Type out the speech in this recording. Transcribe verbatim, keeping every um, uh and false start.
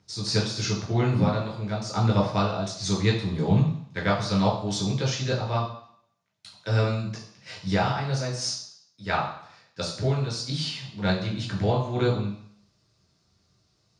Das sozialistische Polen war dann noch ein ganz anderer Fall als die Sowjetunion. Da gab es dann auch große Unterschiede, aber ähm, ja, einerseits ja, das Polen, das ich oder in dem ich geboren wurde und